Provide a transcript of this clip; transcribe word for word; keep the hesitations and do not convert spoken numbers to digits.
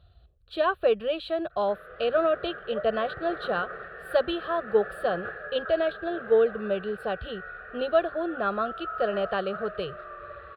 च्या federation of aeronautic इंटरनॅशनलच्या Sabiha Gokcen international gold मेडलसाठी निवड होऊन नामांकित करण्यात आले होते.